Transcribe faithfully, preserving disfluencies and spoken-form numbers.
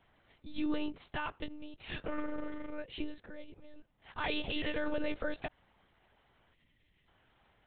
You ain't stopping me. Uh, she was great, man. I hated her when they first got